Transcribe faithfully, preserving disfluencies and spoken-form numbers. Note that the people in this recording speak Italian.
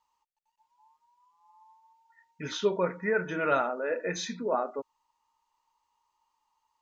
Il suo quartier generale è situato